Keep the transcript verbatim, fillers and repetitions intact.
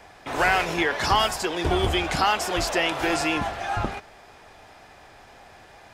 Ground here, constantly moving, constantly staying busy.